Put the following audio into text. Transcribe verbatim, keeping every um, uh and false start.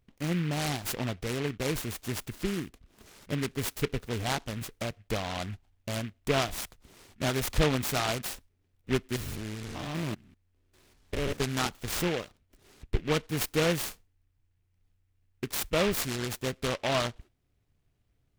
en masse on a daily basis just to feed, and that this typically happens at dawn and dusk. Now this coincides with this, but not the soil. But what this does expose here is that there are